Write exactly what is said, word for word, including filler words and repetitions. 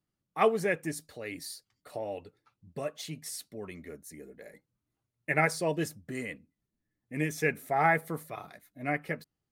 I was at this place called Butt Cheeks Sporting Goods the other day, and I saw this bin, and it said five for five, and I kept